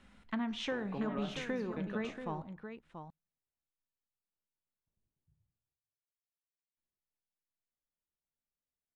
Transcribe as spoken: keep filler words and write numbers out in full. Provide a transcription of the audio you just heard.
And I'm sure he'll be true and grateful. and grateful.